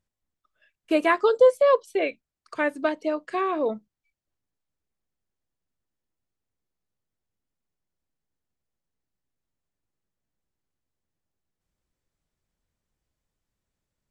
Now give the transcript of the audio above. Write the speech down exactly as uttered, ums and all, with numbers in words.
O que que aconteceu pra você quase bater o carro?